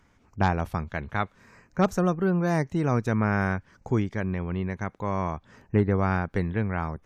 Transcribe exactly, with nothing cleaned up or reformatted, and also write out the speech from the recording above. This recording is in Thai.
ได้เราฟังกันครับครับสำหรับเรื่องแรกที่เราจะมาคุยกันในวันนี้นะครับก็เรียกได้ว่าเป็นเรื่องราว